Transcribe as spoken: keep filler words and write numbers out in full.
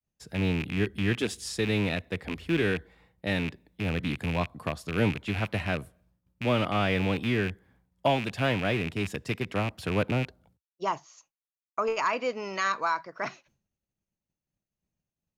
I mean, you're you're just sitting at the computer and, you know, maybe you can walk across the room, but you have to have one eye and one ear all the time, right? In case a ticket drops or whatnot. Yes. Oh, yeah, I did not walk across.